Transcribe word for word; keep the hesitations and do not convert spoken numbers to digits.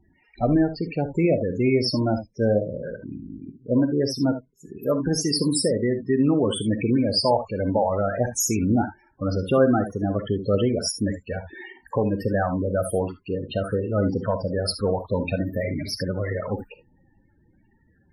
Ja, men jag tycker att det är det. Det är som att, ja men det är som att, ja precis som du säger, det, det når så mycket mer saker än bara ett sinne. Jag har ju märkt när jag har varit ute och rest mycket, kommit till länder där folk kanske, jag inte pratar deras språk, de kan inte engelska eller vad det är. Och